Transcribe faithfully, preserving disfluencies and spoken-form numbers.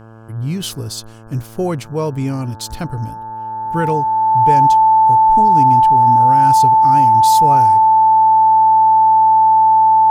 useless and forged well beyond its temperament, brittle, bent, or pooling into a morass of iron slag.